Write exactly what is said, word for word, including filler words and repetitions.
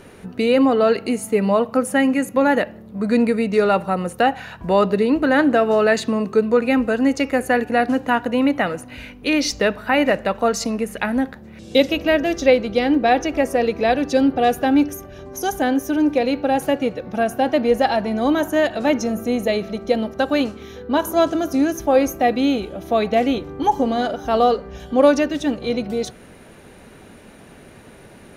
bemalol iste'mol qilsangiz bo'ladi. Bugungi video lavhamizda bodring bilan davolash mumkin bo'lgan bir necha kasalliklarni taqdim etamiz. Eshitib hayratda qolishingiz aniq. Erkaklarda uchraydigan barcha kasalliklar uchun Prostamix, xususan surunkali prostatit, prostata bezi adenomasi va jinsiy zaiflikka nuqta qo'ying. Mahsulotimiz yuz foiz tabiiy, foydali, muhimi halol. Murojaat uchun ellik besh